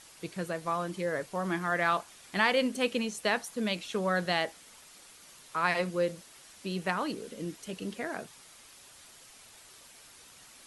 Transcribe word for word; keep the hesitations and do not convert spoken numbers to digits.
because I volunteered, I poured my heart out, and I didn't take any steps to make sure that I would be valued and taken care of.